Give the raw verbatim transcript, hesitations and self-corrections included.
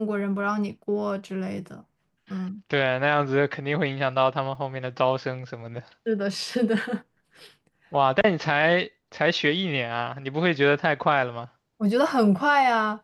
中国人不让你过之类的。嗯，对，那样子肯定会影响到他们后面的招生什么的。是的，是的。哇，但你才才学一年啊，你不会觉得太快了吗？我觉得很快啊，